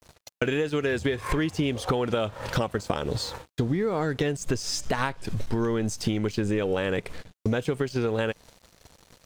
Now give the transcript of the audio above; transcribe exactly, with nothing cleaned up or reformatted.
But it is what it is. We have three teams going to the conference finals. So we are against the stacked Bruins team, which is the Atlantic. So Metro versus Atlantic.